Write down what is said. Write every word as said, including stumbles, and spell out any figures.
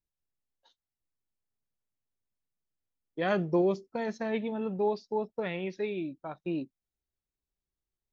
यार दोस्त का ऐसा है कि मतलब दोस्त दोस्त तो है ही सही काफी।